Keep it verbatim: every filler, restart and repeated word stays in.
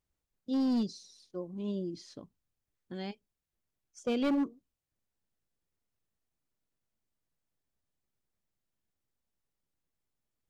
Isso, isso, né? Se ele,